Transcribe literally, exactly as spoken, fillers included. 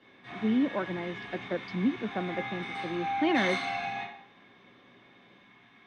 we organized a trip to meet with some of the Kansas City planners